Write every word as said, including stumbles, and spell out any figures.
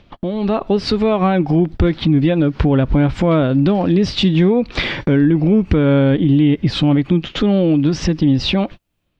On va recevoir un groupe qui nous vient pour la première fois dans les studios. Euh, le groupe, euh, il est, ils sont avec nous tout au long de cette émission.